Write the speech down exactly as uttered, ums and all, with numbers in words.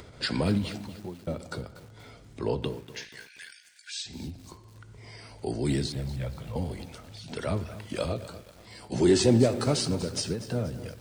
Malých vojáka, plodov čierneho syníku. Ovo je zemlja gnojna, zdrava, jaka. Ovo je zemlja kasnoga cvetanja.